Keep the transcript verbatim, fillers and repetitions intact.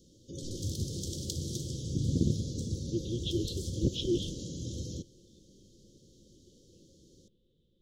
Выключайся, включайся.